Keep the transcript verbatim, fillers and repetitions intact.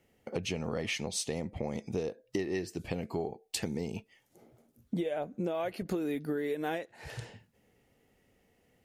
a generational standpoint that it is the pinnacle to me. Yeah, no, I completely agree. And I,